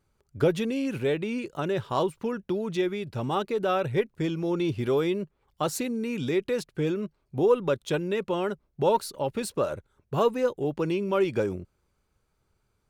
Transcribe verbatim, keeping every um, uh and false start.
ગજની, ready અને Housefull two જેવી ધમાકેદાર હિટ ફિલ્મોની હિરોઈન, અસિનની લેટેસ્ટ ફિલ્મ, બોલ બચ્ચનને પણ, બોક્સ ઓફિસ પર, ભવ્ય ઓપનિંગ મળી ગયું.